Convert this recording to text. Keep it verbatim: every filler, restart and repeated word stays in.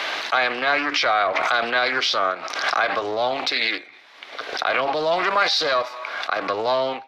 I am now your child. I am now your son. I belong to you. I don't belong to myself. I belong